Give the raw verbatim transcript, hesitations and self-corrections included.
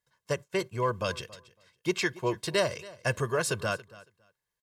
that fit your budget. Get your quote today at Progressive dot com.